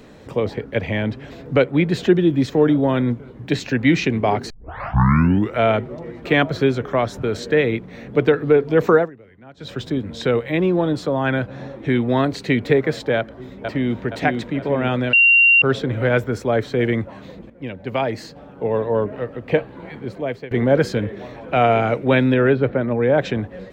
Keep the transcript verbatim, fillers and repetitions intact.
close at hand. But we distributed these forty-one distribution boxes uh, campuses across the state, but they're but they're for everybody, not just for students. So anyone in Salina who wants to take a step to protect people around them, a person who has this life-saving, you know, device or, or, or this life-saving medicine, uh, when there is a fentanyl reaction,